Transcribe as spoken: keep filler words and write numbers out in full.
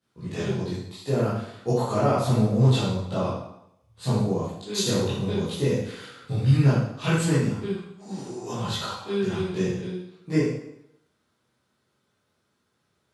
みたいなこと言ってたら、奥からそのおもちゃを持ったその子が、ちっちゃい男の子が来て、もうみんな張り詰めんねや。うーわマジかってなって、で